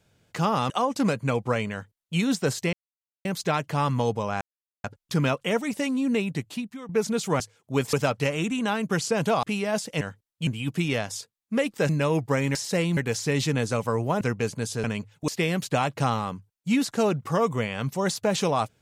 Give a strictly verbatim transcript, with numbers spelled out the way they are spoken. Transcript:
Com, ultimate no-brainer. Use the Stamps dot com mobile app to mail everything you need to keep your business running with, with up to eighty-nine percent off U P S and U P S. Make the no-brainer same decision as over one other business running with Stamps dot com. Use code PROGRAM for a special offer.